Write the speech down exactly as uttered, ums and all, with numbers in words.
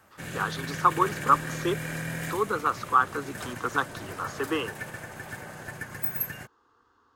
Viagem de sabores pra você, todas as quartas e quintas aqui na C B N.